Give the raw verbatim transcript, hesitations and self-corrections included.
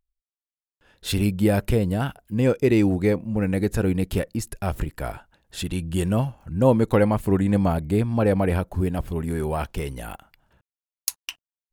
Ciringi ya Kenya nĩyo ĩrĩ uge mũnene gĩtarũ-inĩ kĩa East Africa. Ciringi ĩno no ũmĩkore mabũrũri-inĩ mangĩ marĩa marĩ hakuhĩ na bũrũri ũyũ wa Kenya.